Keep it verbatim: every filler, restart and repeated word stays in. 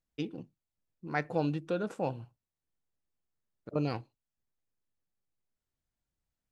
Sim, mas como de toda forma, ou não?